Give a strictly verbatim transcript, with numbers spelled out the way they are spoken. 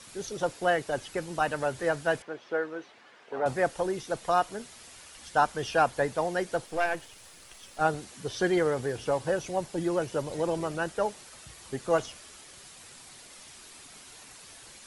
This is a flag that's given by the Revere Veterans Service, the Revere Police Department, Stop and Shop. They donate the flags on the city of Revere. So here's one for you as a little memento, because